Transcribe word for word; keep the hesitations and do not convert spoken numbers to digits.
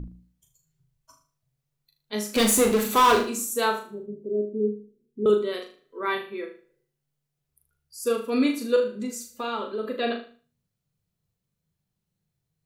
As you can see, the file itself has been correctly loaded right here. So for me to load this file, located